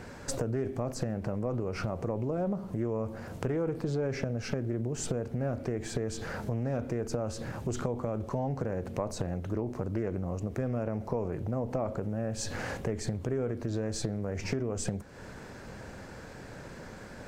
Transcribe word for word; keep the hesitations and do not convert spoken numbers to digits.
Tad ir pacientam vadošā problēma, jo prioritizēšana šeit grib uzsvērt neattieksies un neattiecās uz kaut kādu konkrētu pacientu grupu ar diagnozi. Nu, piemēram, Covid. Nav tā, ka mēs, teiksim, prioritizēsim vai šķirosim.